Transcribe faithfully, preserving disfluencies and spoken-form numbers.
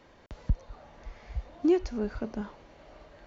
нет выхода